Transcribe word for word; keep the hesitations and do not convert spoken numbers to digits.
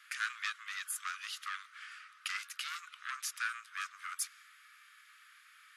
kann, werden wir jetzt mal Richtung Gate gehen und dann werden wir uns